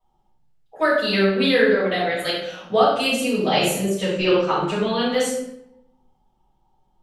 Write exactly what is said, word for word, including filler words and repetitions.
quirky or weird or whatever. It's like, what gives you license to feel comfortable in this